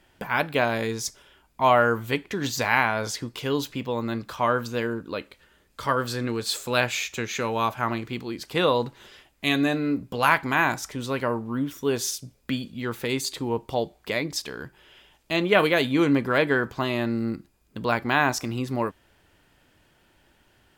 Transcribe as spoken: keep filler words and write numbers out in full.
bad guys are Victor Zsasz, who kills people and then carves their, like, carves into his flesh to show off how many people he's killed. And then Black Mask, who's like a ruthless, beat your face to a pulp gangster. And yeah, we got Ewan McGregor playing the Black Mask, and he's more...